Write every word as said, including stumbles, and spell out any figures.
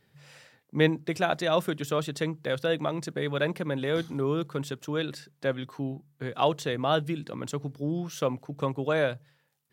Men det er klart, det affødte jo så også, jeg tænkte, der er jo stadig mange tilbage, hvordan kan man lave noget konceptuelt, der vil kunne øh, aftage meget vildt, og man så kunne bruge, som kunne konkurrere